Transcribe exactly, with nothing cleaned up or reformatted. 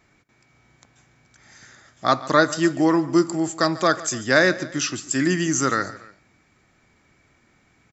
Отправь Егору Быкову ВКонтакте. Я это пишу с телевизора.